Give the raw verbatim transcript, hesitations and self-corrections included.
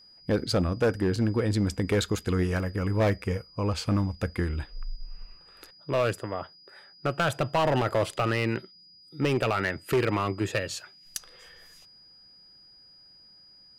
Ja sanotaan, että kyllä se niin kuin ensimmäisten keskustelujen jälkeen oli vaikea olla sanomatta kyllä. Loistavaa. No tästä Parmakosta, niin minkälainen firma on kyseessä?